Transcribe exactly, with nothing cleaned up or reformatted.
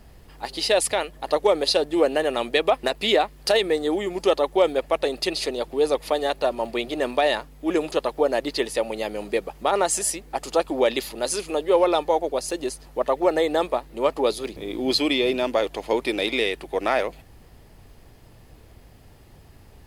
Akisha scan atakuwa ameshajua nani anambeba, na pia time yenye huyu mtu atakuwa amepata intention ya kuweza kufanya hata mambo mengine mbaya, ule mtu atakuwa na details ya mwenye amembeba. Maana sisi hatutaki uhalifu, na sisi tunajua wale ambao wako kwa stages watakuwa na hii namba ni watu wazuri. Uzuri ya hii namba tofauti na ile tuko nayo